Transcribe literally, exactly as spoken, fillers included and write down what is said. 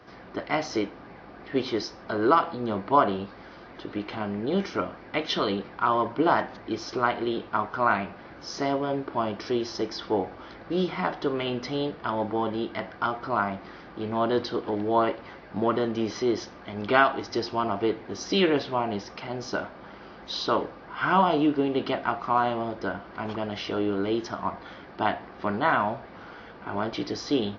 the acid which is a lot in your body to become neutral. Actually, our blood is slightly alkaline, seven point three six four. We have to maintain our body at alkaline in order to avoid modern disease, and gout is just one of it. The serious one is cancer. So how are you going to get alkaline water? I'm gonna show you later on, but for now I want you to see